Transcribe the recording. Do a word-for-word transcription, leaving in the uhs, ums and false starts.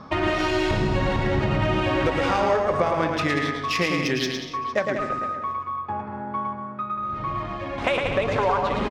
The power of volunteers changes everything. Hey, thanks for watching.